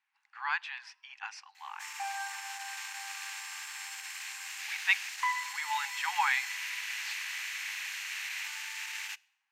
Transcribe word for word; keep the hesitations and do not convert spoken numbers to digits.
Grudges eat us alive. We think we will enjoy